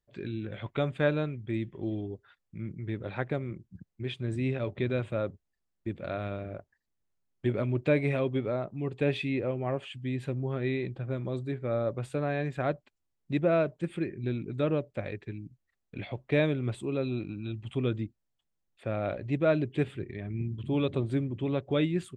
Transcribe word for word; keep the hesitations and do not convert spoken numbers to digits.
الحكام فعلا بيبقوا م- بيبقى الحكم مش نزيه او كده، فبيبقى بيبقى متجه او بيبقى مرتشي او معرفش بيسموها ايه، انت فاهم قصدي. فبس انا يعني ساعات دي بقى بتفرق للإدارة بتاعت ال- الحكام المسؤولة لل- للبطولة دي. فدي بقى اللي بتفرق يعني، بطولة تنظيم بطولة كويس